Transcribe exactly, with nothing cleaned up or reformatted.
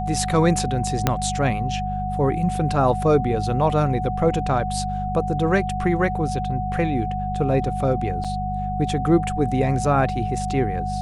This coincidence is not strange, for infantile phobias are not only the prototypes but the direct prerequisite and prelude to later phobias, which are grouped with the anxiety hysterias.